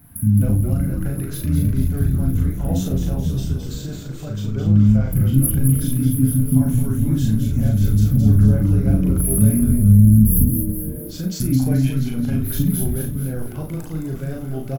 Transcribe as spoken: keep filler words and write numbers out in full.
Note one in Appendix B and B thirty point three also tells us that the system flexibility factors in Appendix B are for use in the absence of more directly applicable data. Since the equations in Appendix B were written, they are publicly available documents.